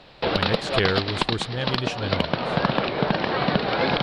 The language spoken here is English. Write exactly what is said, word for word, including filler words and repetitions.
My next care was for some ammunition and arms.